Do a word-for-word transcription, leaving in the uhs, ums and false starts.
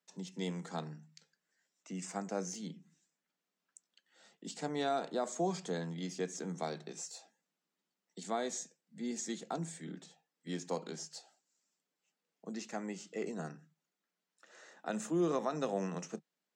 nicht nehmen kann. Die Fantasie. Ich kann mir ja vorstellen, wie es jetzt im Wald ist. Ich weiß, wie es sich anfühlt, wie es dort ist. Und ich kann mich erinnern an frühere Wanderungen und Spaziergänge